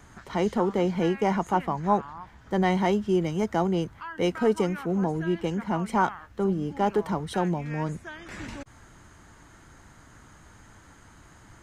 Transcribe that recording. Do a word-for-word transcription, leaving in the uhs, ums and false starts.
睇土地起嘅合法房屋，但係喺二零一九年被區政府無預警強拆，到而家都投訴無門。